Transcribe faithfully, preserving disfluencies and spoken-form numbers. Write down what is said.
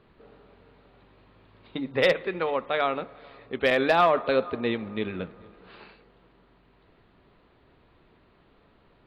ഇദ്ദേഹത്തിന്റെ ഒട്ടകമാണ് ഇപ്പൊ എല്ലാ ഒട്ടകത്തിന്റെയും മുന്നിലുള്ളത്.